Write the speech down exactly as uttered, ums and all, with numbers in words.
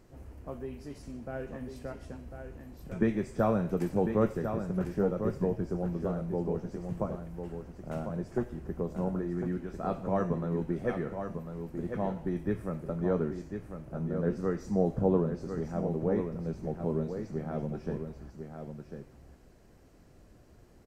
of the existing boat and structure. The biggest challenge of this whole project is to make sure that this boat is a one design Volvo Ocean sixty-five. Uh, and it's tricky because normally you just add carbon and it will be heavier. But it can't be different than the others. And then there's very small tolerances we have on the weight and there's small tolerances we have on the shape.